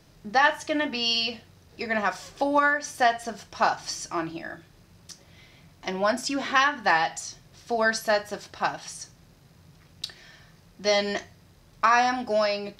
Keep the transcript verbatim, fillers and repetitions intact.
that's going to be, you're going to have four sets of puffs on here. And once you have that four sets of puffs, then I am going